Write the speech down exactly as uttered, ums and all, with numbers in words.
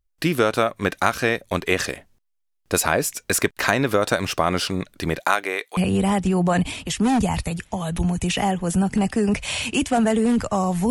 Die Wörter mit ache und eche. Das heißt, es gibt keine Wörter im Spanischen, die mit age und rádióban, és mindjárt egy albumot is elhoznak nekünk. Itt van velünk a